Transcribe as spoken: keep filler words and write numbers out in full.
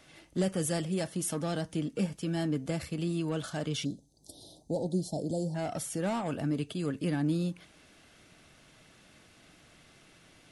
لا تزال هي في صدارة الاهتمام الداخلي والخارجي، وأضيف إليها الصراع الأمريكي الإيراني